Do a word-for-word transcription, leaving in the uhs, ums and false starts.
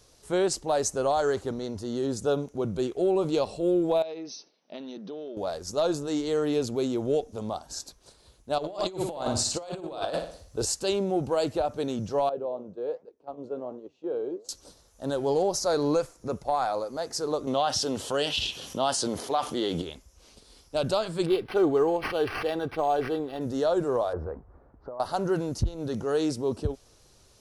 First place that I recommend to use them would be all of your hallways and your doorways. Those are the areas where you walk the most. Now what you'll find straight away, the steam will break up any dried on dirt that comes in on your shoes, and it will also lift the pile. It makes it look nice and fresh, nice and fluffy again. Now don't forget too, we're also sanitizing and deodorizing. So one hundred ten degrees will kill